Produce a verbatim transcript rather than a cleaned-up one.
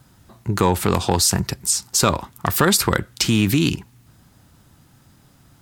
go for the whole sentence. So, our first word, T V.